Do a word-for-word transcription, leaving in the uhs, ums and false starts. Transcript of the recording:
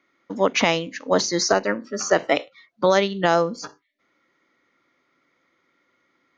notable change was the Southern Pacific Bloody Nose.